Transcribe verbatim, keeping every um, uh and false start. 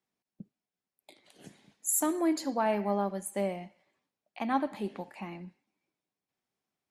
Some went away while I was there, and other people came.